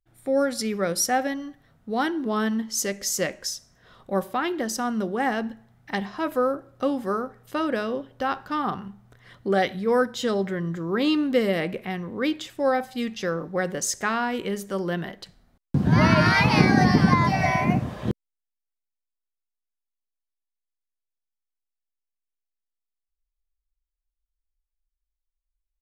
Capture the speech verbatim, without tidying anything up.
four zero seven, one one six six, or find us on the web at hover over photo dot com. Let your children dream big and reach for a future where the sky is the limit. Bye.